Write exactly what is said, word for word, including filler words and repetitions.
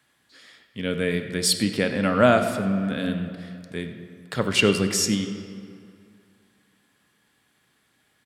You know, they, they speak at N R F and, and they cover shows like C.